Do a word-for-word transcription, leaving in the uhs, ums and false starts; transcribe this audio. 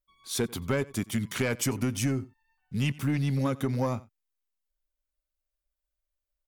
Cette bête est une créature de Dieu, ni plus ni moins que moi.